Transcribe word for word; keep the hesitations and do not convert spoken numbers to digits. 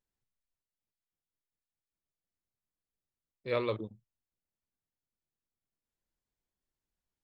يلا بينا.